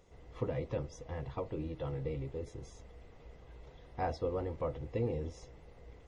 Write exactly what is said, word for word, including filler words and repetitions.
food items and how to eat on a daily basis. As well, one important thing is